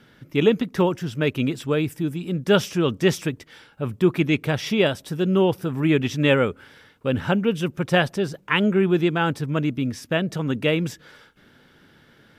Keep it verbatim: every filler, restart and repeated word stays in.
The Olympic torch was making its way through the industrial district of Duque de Caxias to the north of Rio de Janeiro, when hundreds of protesters, angry with the amount of money being spent on the Games,